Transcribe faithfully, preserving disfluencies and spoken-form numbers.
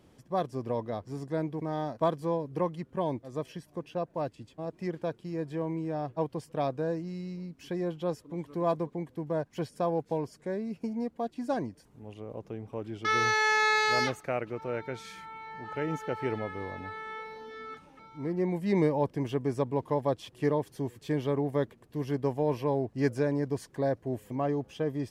Jest bardzo droga ze względu na bardzo drogi prąd. Za wszystko trzeba płacić. A tir taki jedzie, omija autostradę i przejeżdża z punktu A do punktu B przez całą Polskę i, i nie płaci za nic. Może o to im chodzi, żeby zamiast Cargo to jakaś ukraińska firma była. No. My nie mówimy o tym, żeby zablokować kierowców ciężarówek, którzy dowożą jedzenie do sklepów, mają przewieźć